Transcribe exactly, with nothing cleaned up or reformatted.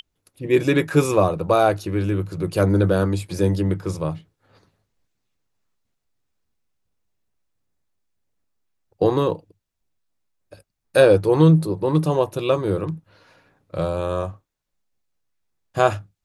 Kibirli bir kız vardı. Bayağı kibirli bir kız. Böyle kendini beğenmiş bir zengin bir kız var. Onu evet onun onu tam hatırlamıyorum. Ee, heh